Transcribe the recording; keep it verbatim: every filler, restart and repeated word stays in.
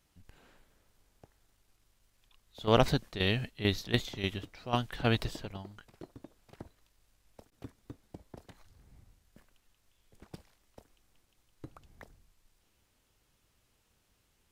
So what I have to do is literally just try and carry this along.